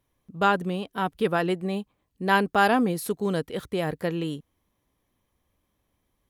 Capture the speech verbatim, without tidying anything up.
بعد میں آپ کے والد نے نانپارہ میں سکونت اختیار کر لی۔